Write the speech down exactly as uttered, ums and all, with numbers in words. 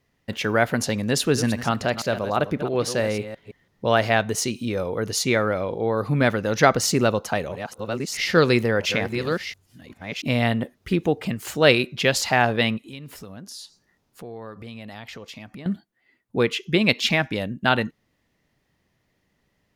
that you're referencing, and this was in the context of a lot of people will say, well, I have the C E O or the C R O or whomever. They'll drop a C-level title. Surely they're a champion. And people conflate just having influence for being an actual champion, which being a champion, not an